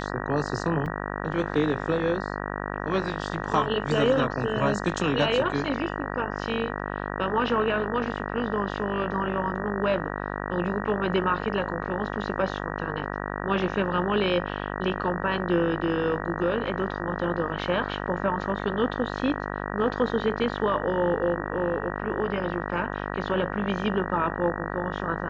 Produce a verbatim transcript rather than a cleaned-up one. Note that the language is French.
C'est quoi? C'est ça, non? Quand tu veux créer les flyers. En fait, tu t'y prends vis-à-vis d'un concurrent. Est-ce que tu regardes ce que... c'est juste une partie. Bah, moi, je regarde, moi, je suis plus dans, sur, dans l'environnement web. Donc, du coup, pour me démarquer de la concurrence, tout se passe sur Internet. Moi, j'ai fait vraiment les, les campagnes de, de Google et d'autres moteurs de recherche pour faire en sorte que notre site, notre société soit au, au, au, au plus haut des résultats, qu'elle soit la plus visible par rapport aux concurrents sur Internet.